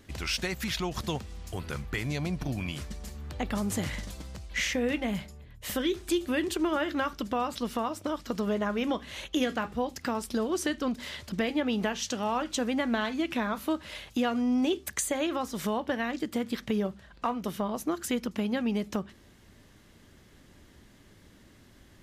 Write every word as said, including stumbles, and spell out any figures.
mit der Steffi Schluchter und dem Benjamin Bruni. Ein ganz schöner Freitag wünschen wir euch nach der Basler Fasnacht oder wenn auch immer ihr diesen Podcast hört. Und der Benjamin, der strahlt schon wie ein Maienkäfer. Ich habe nicht gesehen, was er vorbereitet hat. Ich bin ja an der Fasnacht gesehen. Der Benjamin hat da